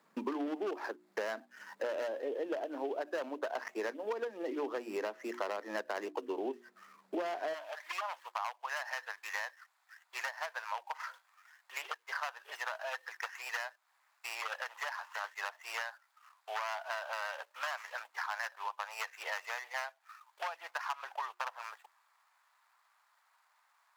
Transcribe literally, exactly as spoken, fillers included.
بالوضوح التام، إلا أنه أتى متأخرا ولن يغير في قرارنا تعليق الدروس، وسينصت عقلاء هذا البلاد إلى هذا الموقف لاتخاذ الإجراءات الكفيلة بإنجاح السنة الدراسية وإتمام الامتحانات الوطنية في آجالها، وليتحمل كل طرف المسؤولية.